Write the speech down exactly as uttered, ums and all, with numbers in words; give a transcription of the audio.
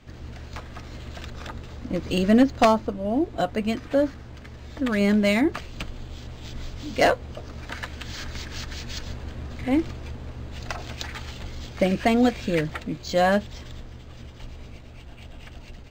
as even as possible up against the, the rim there. Go. Okay. Same thing with here. You just